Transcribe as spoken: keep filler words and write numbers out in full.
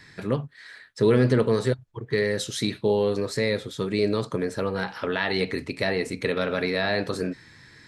Seguramente lo conoció porque sus hijos, no sé, sus sobrinos comenzaron a hablar y a criticar y a decir que era barbaridad. Entonces